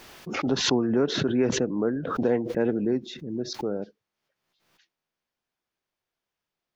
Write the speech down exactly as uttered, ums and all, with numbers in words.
The soldiers reassembled the entire village in the square.